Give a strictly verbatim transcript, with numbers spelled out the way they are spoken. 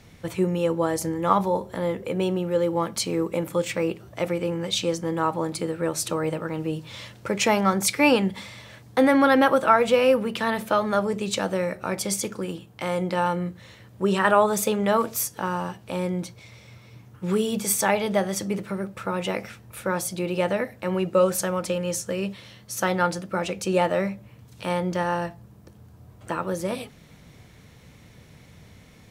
with who Mia was in the novel, and it, it made me really want to infiltrate everything that she is in the novel into the real story that we're going to be portraying on screen. And then when I met with R J, we kind of fell in love with each other artistically, and um, we had all the same notes, uh, and we decided that this would be the perfect project for us to do together, and we both simultaneously signed on to the project together, and uh, that was it.